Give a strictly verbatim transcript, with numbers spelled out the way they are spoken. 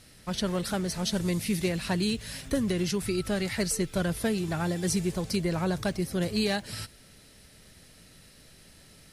عشر والخامس عشر من فبراير الحالي تندرج في إطار حرص الطرفين على مزيد توطيد العلاقات الثنائية